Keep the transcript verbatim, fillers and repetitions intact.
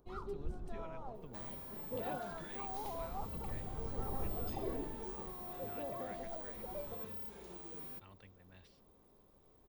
to listen to, and I love them all. Yeah, it's great. Wow, okay. I love the, no, I think the record's great. I don't think they miss.